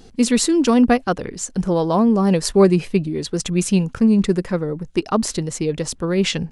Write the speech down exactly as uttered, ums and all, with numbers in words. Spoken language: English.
These were soon joined by others, until a long line of swarthy figures was to be seen clinging to the cover with the obstinacy of desperation.